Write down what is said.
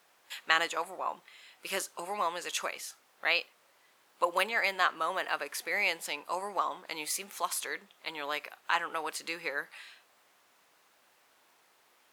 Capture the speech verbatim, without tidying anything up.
manage overwhelm, because overwhelm is a choice, right? But when you're in that moment of experiencing overwhelm and you seem flustered and you're like, I don't know what to do here,